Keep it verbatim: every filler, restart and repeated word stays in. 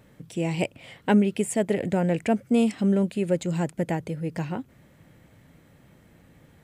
किया है। अमेरिकी सदर डोनाल्ड ट्रंप ने हमलों की वजूहात बताते हुए कहा,